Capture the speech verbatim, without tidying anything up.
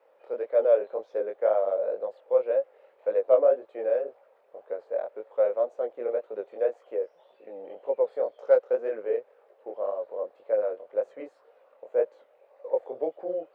Entre des canaux, comme c'est le cas dans ce projet, il fallait pas mal de tunnels. Donc c'est à peu près vingt-cinq kilomètres de tunnels, ce qui est une, une proportion très très élevée pour un, pour un petit canal. Donc la Suisse, en fait, offre beaucoup